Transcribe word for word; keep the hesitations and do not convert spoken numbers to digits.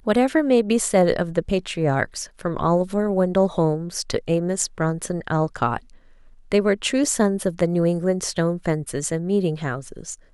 Whatever may be said of the patriarchs, from Oliver Wendell Holmes to Amos Bronson Alcott, they were true sons of the New England stone fences and meeting houses.